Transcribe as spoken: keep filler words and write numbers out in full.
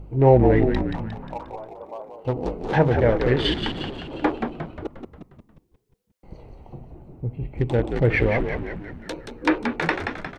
normally have a go at this. We'll just keep that pressure up.